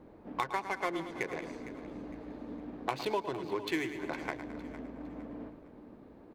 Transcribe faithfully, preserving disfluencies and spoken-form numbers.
赤坂見附です。足元にご注意ください。